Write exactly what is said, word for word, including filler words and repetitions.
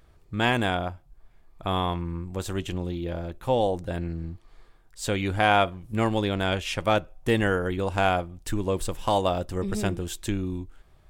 mana um, was originally uh, called. And so you have, normally on a Shabbat dinner, you'll have two loaves of challah to represent mm-hmm. those two